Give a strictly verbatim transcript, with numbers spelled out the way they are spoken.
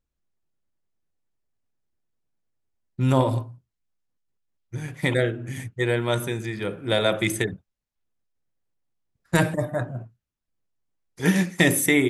No, era el, era el más sencillo, la lapicera. Sí,